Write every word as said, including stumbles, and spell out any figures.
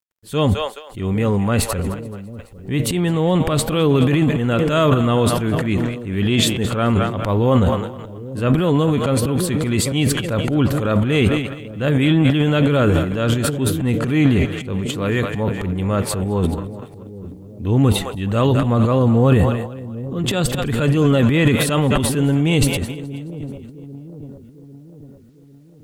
и умелым мастером. Ведь именно он построил лабиринт Минотавра на острове Крит и величественный храм Аполлона, изобрел новые конструкции колесниц, катапульт, кораблей, да вильни для винограда и даже искусственные крылья, чтобы человек мог подниматься в воздух. Думать, Дедалу помогало море. Он часто приходил на берег в самом пустынном месте.